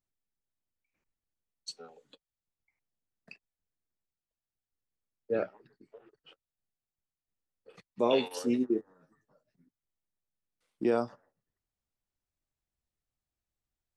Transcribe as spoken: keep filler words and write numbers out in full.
Ja. War okay. Ja.